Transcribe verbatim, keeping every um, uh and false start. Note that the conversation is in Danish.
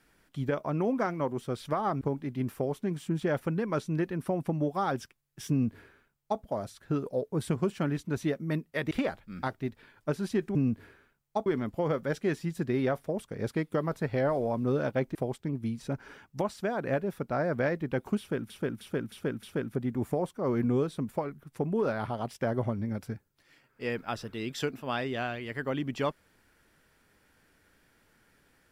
give dig. Og nogle gange, når du så svarer en punkt i din forskning, synes jeg, jeg fornemmer sådan lidt en form for moralsk sådan oprørskhed så hos journalisten, der siger, men er det helt-agtigt? Mm. Og så siger du, op, man prøv at høre, hvad skal jeg sige til det? Jeg er forsker. Jeg skal ikke gøre mig til herre over, om noget af rigtig forskning viser. Hvor svært er det for dig at være i det der krydsfelt, felt, felt, felt, felt, fordi du forsker jo i noget, som folk formoder, jeg har ret stærke holdninger til? Øh, altså, det er ikke synd for mig. Jeg, jeg kan godt lide mit job.